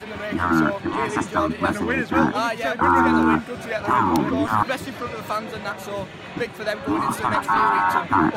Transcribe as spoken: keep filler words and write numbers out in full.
Yeah, he's done and the win as well. Ah, yeah, when you get the win, good to get the win, of course, especially in front of the fans and that, so big for them going into the next few weeks.